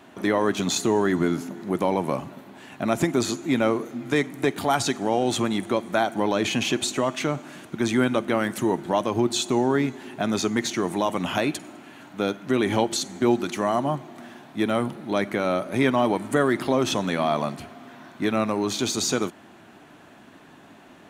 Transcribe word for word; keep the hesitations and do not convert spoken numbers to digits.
The origin story with, with Oliver. And I think there's, you know, they're, they're classic roles when you've got that relationship structure, because you end up going through a brotherhood story, and there's a mixture of love and hate that really helps build the drama. You know, like uh, he and I were very close on the island, you know, and it was just a set of